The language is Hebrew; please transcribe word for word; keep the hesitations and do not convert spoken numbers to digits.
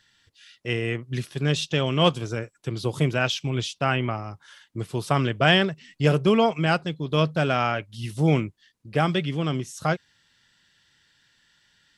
לפני שתי עונות, ואתם זוכרים, זה היה שמונה שתיים המפורסם לביירן, ירדו לו מעט נקודות על הגיוון, גם בגיוון המשחק,